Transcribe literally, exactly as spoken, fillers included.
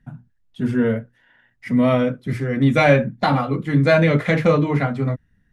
就是什么，就是你在大马路，就你在那个开车的路上就能。